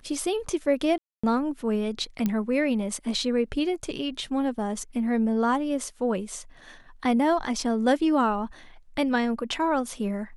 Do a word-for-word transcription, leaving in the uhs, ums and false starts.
She seemed to forget her long voyage and her weariness as she repeated to each one of us in her melodious voice, "I know I shall love you all, and my Uncle Charles here."